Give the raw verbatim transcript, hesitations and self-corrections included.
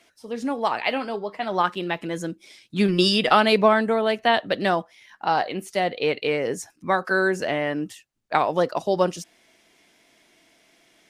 So there's no lock. I don't know what kind of locking mechanism you need on a barn door like that, but no. Uh, instead, it is markers and uh, like a whole bunch of